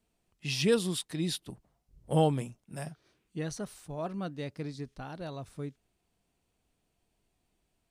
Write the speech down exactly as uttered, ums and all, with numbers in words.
Jesus Cristo, homem, né? E essa forma de acreditar, ela foi